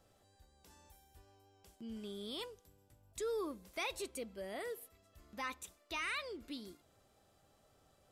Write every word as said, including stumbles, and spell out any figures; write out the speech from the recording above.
Name two vegetables that can be.